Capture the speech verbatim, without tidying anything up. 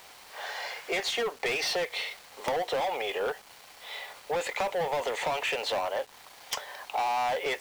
It's your basic volt ohm meter with a couple of other functions on it. Uh, it